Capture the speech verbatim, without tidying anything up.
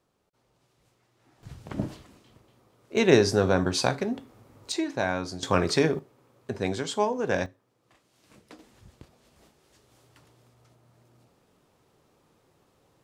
It is November second, two thousand twenty-two, and things are swole today.